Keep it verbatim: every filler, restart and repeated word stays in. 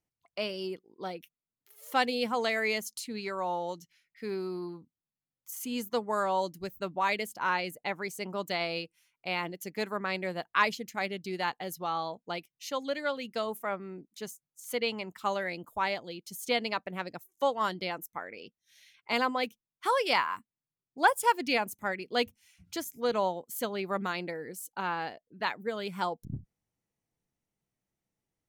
a like funny, hilarious two-year-old who sees the world with the widest eyes every single day. And it's a good reminder that I should try to do that as well. Like, she'll literally go from just sitting and coloring quietly to standing up and having a full-on dance party. And I'm like, hell yeah, let's have a dance party. Like, just little silly reminders uh, that really help